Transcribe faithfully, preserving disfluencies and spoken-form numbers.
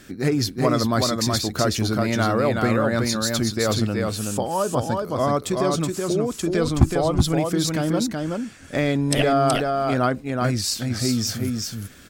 He's one of the most successful coaches in the N R L, been around since two thousand five, I think. Uh, two thousand four, two thousand five was when he first came in. And, uh, you know, you know, he's he's he's